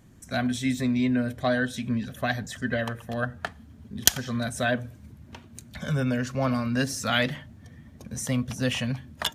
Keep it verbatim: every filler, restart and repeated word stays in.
that I'm just using the end of this pliers, so you can use a flathead screwdriver for. Just push on that side. And then there's one on this side, in the same position.